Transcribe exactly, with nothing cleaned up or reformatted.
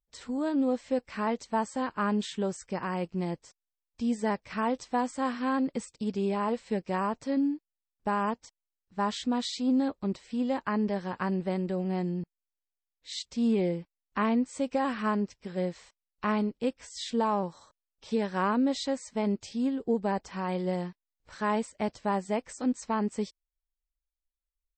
Tour nur für Kaltwasseranschluss geeignet. Dieser Kaltwasserhahn ist ideal für Garten, Bad, Waschmaschine und viele andere Anwendungen. Stiel. Einziger Handgriff. Ein X-Schlauch. Keramisches Ventil-Oberteile. Preis etwa sechsundzwanzig